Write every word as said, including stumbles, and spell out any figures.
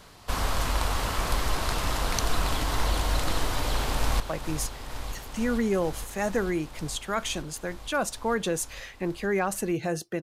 Like these ethereal, feathery constructions. They're just gorgeous, and Curiosity has been